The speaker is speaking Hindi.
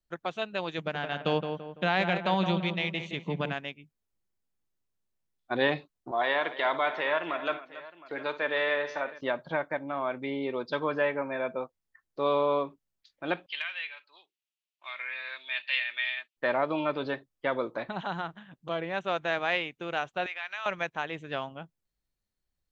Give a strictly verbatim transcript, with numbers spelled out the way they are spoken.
और पसंद है मुझे बनाना, तो ट्राई करता हूँ जो भी नई डिश सीखूं बनाने की। अरे वाह यार, क्या बात है यार। मतलब फिर तो तेरे साथ यात्रा करना और भी रोचक हो जाएगा मेरा तो तो मतलब खिला देगा तू। और मैं ते, मैं तैरा दूंगा तुझे, क्या बोलता है? बढ़िया सौदा है भाई, तू रास्ता दिखाना और मैं थाली सजाऊंगा।